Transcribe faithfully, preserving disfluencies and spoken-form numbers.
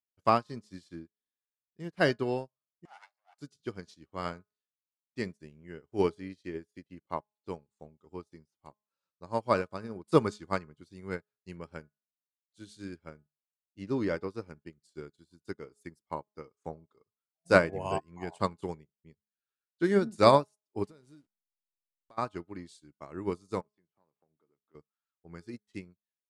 发现其实因为太多自己就很喜欢电子音乐或者是一些 City Pop 这种风格或者 Synth Pop， 然后后来发现我这么喜欢你们，就是因为你们很就是很一路以来都是很秉持的就是这个 Synth Pop 的风格在你们的音乐创作里面，就因为只要我真的是八九不离十吧，如果是这种 Synth Pop 的风格的歌，我每次一听